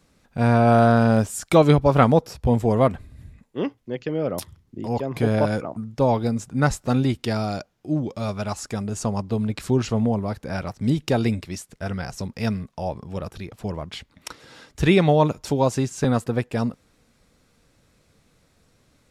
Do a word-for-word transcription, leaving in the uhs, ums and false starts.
Uh, ska vi hoppa framåt på en forward? Mm, det kan vi göra. Vi och kan hoppa fram. Dagens nästan lika oöverraskande som att Dominic Furs var målvakt är att Mikael Lindqvist är med som en av våra tre forwards. Tre mål, två assist senaste veckan.